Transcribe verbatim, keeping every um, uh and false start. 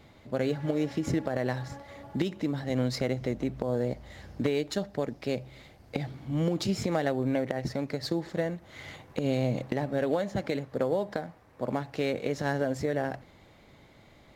Por ahí es muy difícil para las víctimas denunciar este tipo de, de hechos porque es muchísima la vulneración que sufren, eh, la vergüenza que les provoca, por más que esas han sido la,